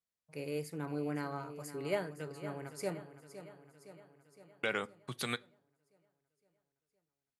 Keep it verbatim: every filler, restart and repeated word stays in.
que es una muy buena posibilidad, creo que es una buena opción. Claro, justamente